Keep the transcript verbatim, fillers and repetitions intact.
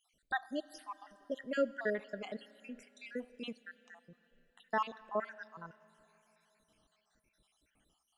But he let no bird have anything to do with these with them, night or dawn.